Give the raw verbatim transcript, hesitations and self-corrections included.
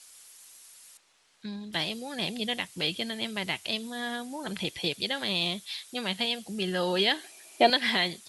Ừm, tại em muốn làm gì đó đặc biệt cho nên em bày đặt em, ơ, muốn làm thiệp thiệp vậy đó mà, nhưng mà thấy em cũng bị lười á, cho nên là